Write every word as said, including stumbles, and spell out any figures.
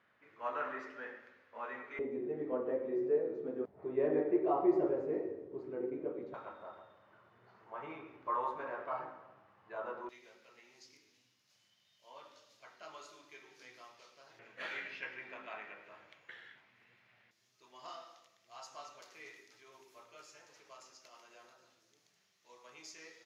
Collar list में और इनके जितने भी कॉन्टैक्ट लिस्ट है उसमें जो, तो यह व्यक्ति काफी समय से उस लड़की का पीछा करता है, वहीं पड़ोस में रहता है, ज्यादा दूरी का अंतर नहीं है इसकी, और भट्टा मजदूर के रूप में काम करता है, एक शटरिंग का कार्य करता है। तो वहाँ आसपास भट्टे जो वर्कर्स हैं उनके पास इसका आना जाना था, और वहीं से